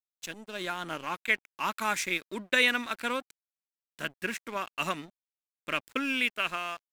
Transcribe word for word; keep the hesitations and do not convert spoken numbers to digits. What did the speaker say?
Chandrayaan rocket आकाशे उड्डयनम् अकरोत्। तद्दृष्ट्वा अहं प्रफुल्लितः